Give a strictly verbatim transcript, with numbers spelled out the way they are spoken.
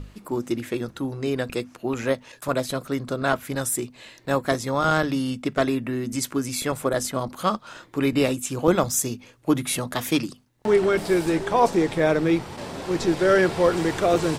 Côté il fait une tournée dans quelques projets Fondation Clinton a financé. Dans l'occasion, il était parlé de dispositions Fondation en prend pour aider Haïti relancer production café. We went to the Coffee Academy, which is very important because in